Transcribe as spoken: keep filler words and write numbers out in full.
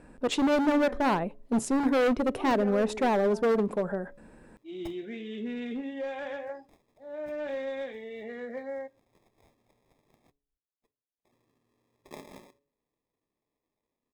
But she made no reply, and soon hurried to the cabin where Estralla was waiting for her.